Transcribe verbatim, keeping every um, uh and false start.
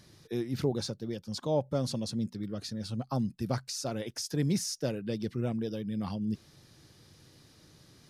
ifrågasätter vetenskapen, sådana som inte vill vaccinera, som är antivaxare, extremister, lägger programledaren in och han